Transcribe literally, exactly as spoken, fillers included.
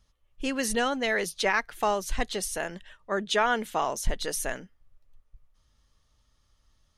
He was known there as Jack Falls Hutchison or John Falls Hutchison.